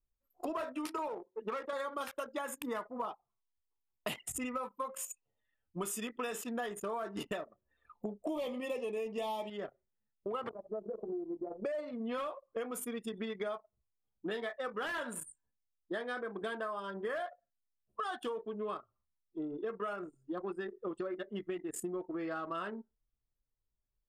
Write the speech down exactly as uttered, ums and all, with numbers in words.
kuba judo jabaita ya master just ya kuba Silver Fox mu Sleepless Nights owajaba kukuba emimira gye nenjabya ugambe katulaze ku bintu bya bei nnyo M C T big up nenga Ebrans yangambe muganda wange kulacho okunywa eh Ebrans yakoze okyabaita event esinga okubeya amaanyi